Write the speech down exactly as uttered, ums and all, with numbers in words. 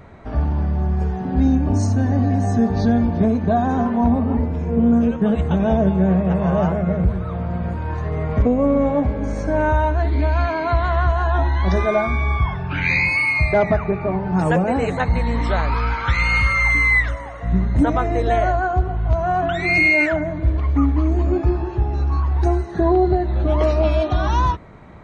Minsan sadyang kay damo ng katana. Oh, sana. Ano ka lang? Dapat gusto kong hawa. Isang tili, isang tili dyan. Sa pagtili. Tulad ko